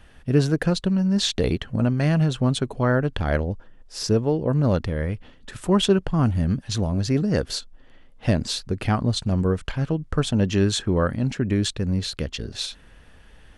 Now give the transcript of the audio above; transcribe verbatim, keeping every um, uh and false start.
It is the custom in this state, when a man has once acquired a title, civil or military, to force it upon him as long as he lives. Hence the countless number of titled personages who are introduced in these sketches.